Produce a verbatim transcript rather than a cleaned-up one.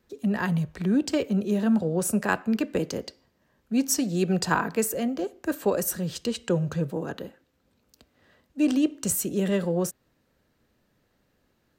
in eine Blüte in ihrem Rosengarten gebettet, wie zu jedem Tagesende, bevor es richtig dunkel wurde. Wie liebte sie ihre Rosen.